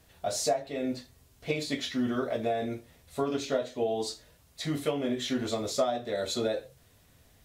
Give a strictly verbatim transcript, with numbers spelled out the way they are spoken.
a second paste extruder, and then further stretch goals, two filament extruders on the side there, so that